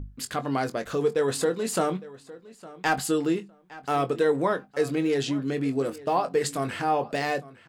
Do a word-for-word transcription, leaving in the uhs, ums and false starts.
compromised by COVID. There were certainly some, there were certainly some, absolutely, uh, but there weren't as many as you maybe would have thought based on how bad